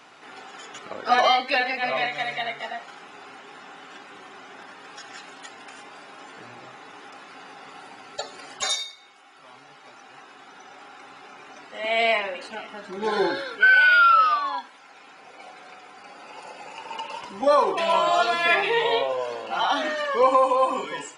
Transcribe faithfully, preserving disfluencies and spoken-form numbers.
Oh, oh, good, good, good, got it, got it, got it, got it. There we go. Whoa. Yeah. Whoa. Oh, oh. Oh. Oh.